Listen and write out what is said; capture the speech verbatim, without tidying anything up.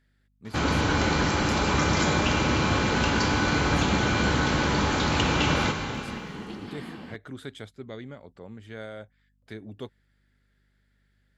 U těch hackerů se často bavíme o tom, že ty útoky